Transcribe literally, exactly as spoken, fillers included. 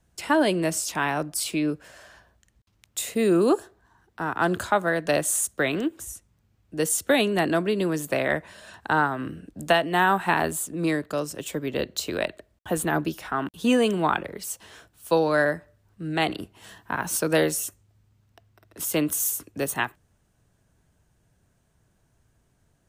telling this child to, to uh, uncover this springs, this spring that nobody knew was there, um, that now has miracles attributed to it, has now become healing waters for many. Uh, so there's, since this happened,